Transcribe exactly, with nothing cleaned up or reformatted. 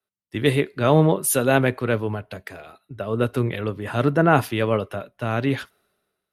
ތިބެހި ޤައުމު ސަލާމަތްކުރެވުމަށްޓަކައި ދައުލަތުން އެޅުވި ހަރުދަނާ ފިޔަވަޅުތައް ތާރީޚު